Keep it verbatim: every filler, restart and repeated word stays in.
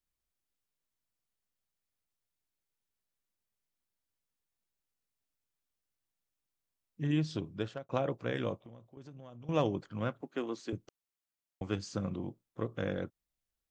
Isso, deixar claro para ele, ó, que uma coisa não anula a outra. Não é porque você está conversando